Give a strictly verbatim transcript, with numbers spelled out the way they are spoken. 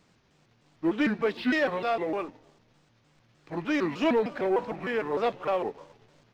نو دوی بچي اولاد ول پر دوی ظلم کاوه پر دوی غضب کاوه